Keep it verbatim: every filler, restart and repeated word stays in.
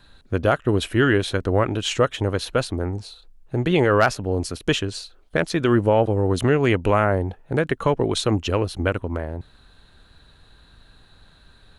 The doctor was furious at the wanton destruction of his specimens, and being irascible and suspicious, fancied the revolver was merely a blind and that the culprit was some jealous medical man.